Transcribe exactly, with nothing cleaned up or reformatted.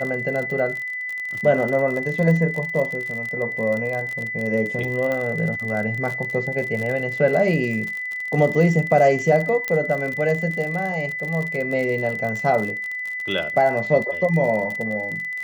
completamente natural. Bueno, normalmente suele ser costoso, eso no te lo puedo negar, porque de hecho es Sí. uno de los lugares más costosos que tiene Venezuela y, como tú dices, paradisiaco, pero también por ese tema es como que medio inalcanzable Claro. para nosotros Ok. como, como